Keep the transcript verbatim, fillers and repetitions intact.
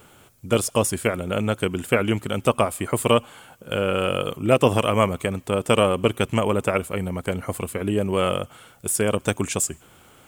درس قاسي فعلا، لأنك بالفعل يمكن أن تقع في حفرة لا تظهر أمامك، يعني أنت ترى بركة ماء ولا تعرف أين مكان الحفرة فعليا، والسيارة بتأكل شصي.